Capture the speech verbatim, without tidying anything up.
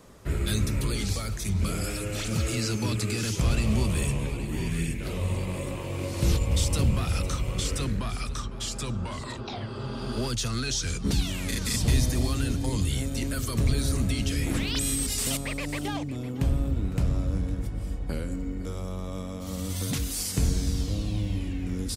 And to play it back to back is about to get a party moving. Step back, step back, step back. Watch and listen. It is the one and only, the ever-blazing D J. And I